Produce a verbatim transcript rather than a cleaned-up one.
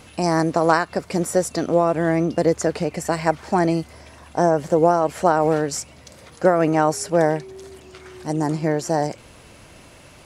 and the lack of consistent watering, but it's okay because I have plenty of the wildflowers growing elsewhere. And then here's a